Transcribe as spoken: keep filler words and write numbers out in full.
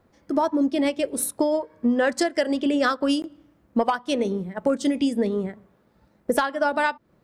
तो बहुत मुमकिन है कि उसको नर्चर करने के लिए यहाँ कोई मौके नहीं है, अपॉर्चुनिटीज़ नहीं है। मिसाल के तौर पर आप